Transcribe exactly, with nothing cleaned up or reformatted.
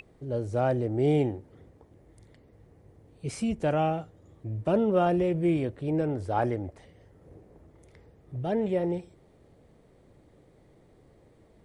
लज़ालिमीन। इसी तरह बन वाले भी यकीनन जालिम थे। बन यानी